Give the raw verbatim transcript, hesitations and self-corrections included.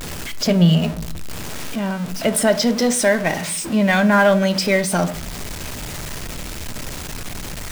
to me. Yeah, it's such a disservice, you know, not only to yourself,